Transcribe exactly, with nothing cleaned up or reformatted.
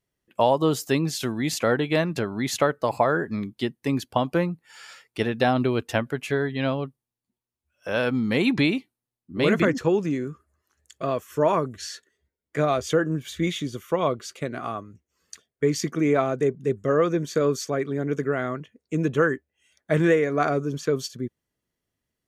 all those things to restart again, to restart the heart and get things pumping, get it down to a temperature, you know, uh, maybe, maybe. What if I told you uh, frogs, uh, certain species of frogs can um, basically, uh, they, they burrow themselves slightly under the ground in the dirt, and they allow themselves to be